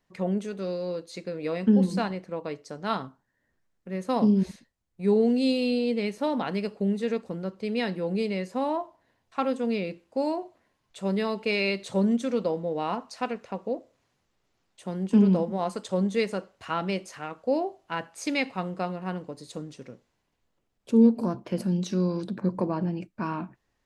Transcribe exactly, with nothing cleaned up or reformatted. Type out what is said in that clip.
경주도 지금 여행 코스 음, 안에 들어가 있잖아. 그래서 음, 용인에서 만약에 공주를 건너뛰면 용인에서 하루 종일 있고 저녁에 전주로 넘어와 차를 타고 전주로 음. 넘어와서 전주에서 밤에 자고 아침에 관광을 하는 거지 전주를. 좋을 것 같아. 전주도 볼 거 많으니까.